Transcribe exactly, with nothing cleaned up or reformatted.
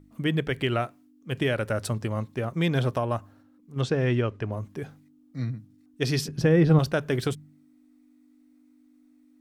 Winnipegillä me tiedetään, että se on timanttia. Minnesotalla, no se ei ole timanttia. Mm. Ja siis se ei sano sitä, etteikö se olisi